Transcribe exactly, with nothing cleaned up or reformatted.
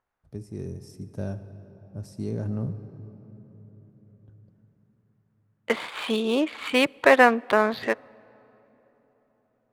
especie de cita a ciegas, ¿no? Sí, sí, pero entonces